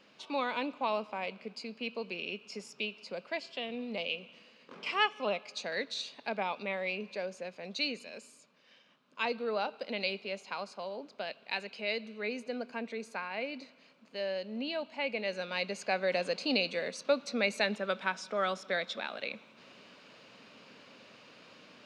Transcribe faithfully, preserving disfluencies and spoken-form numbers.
Much more unqualified could two people be to speak to a Christian, nay, Catholic church about Mary, Joseph, and Jesus. I grew up in an atheist household, but as a kid, raised in the countryside, the neo-paganism I discovered as a teenager spoke to my sense of a pastoral spirituality.